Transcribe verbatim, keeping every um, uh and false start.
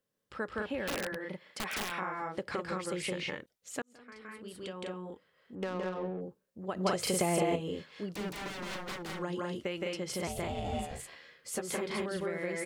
prepared to have the conversation. Sometimes we don't know what, what to say. We don't know the right thing to say. Sometimes, Sometimes we're very